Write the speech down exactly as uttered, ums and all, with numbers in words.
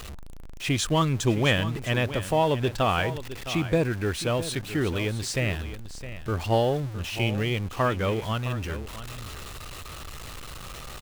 She swung to wind, and at the fall of the tide, she bedded herself securely in the sand, her hull, machinery, and cargo uninjured.